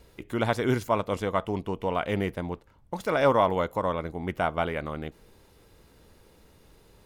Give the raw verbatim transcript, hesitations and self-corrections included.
Kyllähän se Yhdysvallat on se, joka tuntuu tuolla eniten, mutta onko tällä euroalueen koroilla niin kuin mitään väliä noin? Niin?